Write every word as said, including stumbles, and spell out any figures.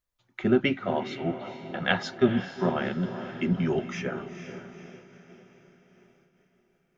Killerby Castle and Askham Bryan in Yorkshire.